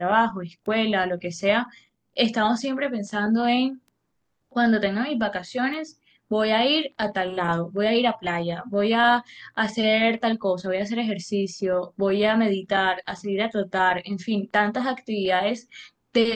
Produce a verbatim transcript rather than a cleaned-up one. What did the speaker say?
trabajo, escuela, lo que sea, estamos siempre pensando en cuando tenga mis vacaciones, voy a ir a tal lado, voy a ir a playa, voy a hacer tal cosa, voy a hacer ejercicio, voy a meditar, a salir a trotar, en fin, tantas actividades de